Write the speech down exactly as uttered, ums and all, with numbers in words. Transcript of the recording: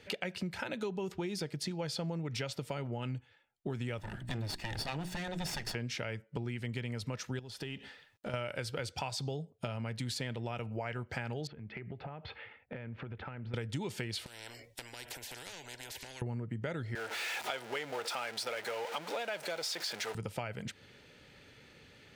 I can kind of go both ways. I could see why someone would justify one or the other. In this case, I'm a fan of the six inch. I believe in getting as much real estate uh, as, as possible. Um, I do sand a lot of wider panels and tabletops. And for the times that I do a face frame and might consider, oh, maybe a smaller one would be better here, I have way more times that I go, I'm glad I've got a six inch over the five inch.